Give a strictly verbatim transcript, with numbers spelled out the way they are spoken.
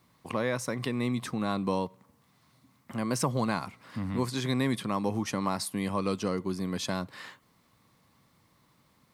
مخلایی هستن که نمیتونن با مثل هنر گفتش که نمیتونن با هوش مصنوعی حالا جایگزین بشن.